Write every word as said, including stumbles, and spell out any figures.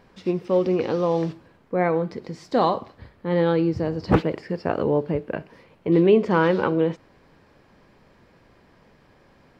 I've been folding it along where I want it to stop, and then I'll use that as a template to cut out the wallpaper. In the meantime, I'm going to